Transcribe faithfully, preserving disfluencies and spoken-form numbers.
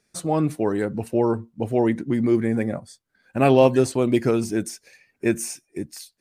one for you before before we we moved anything else. And I love this one because it's it's it's